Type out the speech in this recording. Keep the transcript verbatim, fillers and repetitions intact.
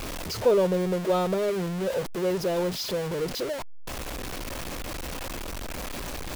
kikola omulimu gw'amaanyi nnyo okubeezaawo ekitongole kino.